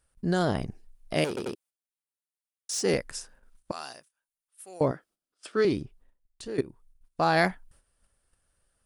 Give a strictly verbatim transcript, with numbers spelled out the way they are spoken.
nine, eight, six, five, four, three, two, fire.